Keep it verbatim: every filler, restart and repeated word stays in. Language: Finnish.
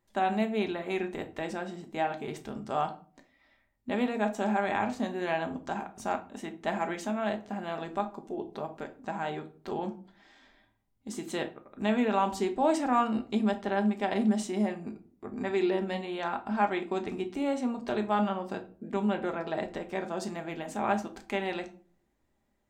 tää Neville irti, ettei saisi sit jälki-istuntoa. Neville katsoi Harry ärsyntyneenä, mutta sa- sitten Harry sanoi, että hänen oli pakko puuttua p- tähän juttuun. Ja sitten se Neville lampsii pois ja Ron ihmettelee, että mikä ihme siihen Nevilleen meni. Ja Harry kuitenkin tiesi, mutta oli vannonut Dumbledorelle, ettei kertoisi Nevilleen salaisuutta kenelle,